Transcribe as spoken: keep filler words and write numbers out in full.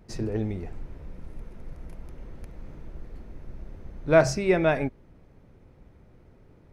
العلمية، لا سيما إن